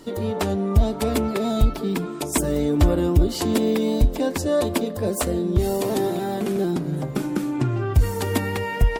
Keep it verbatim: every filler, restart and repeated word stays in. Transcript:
Idan na ganyanki sai murmushi ke ce kika sanya wannan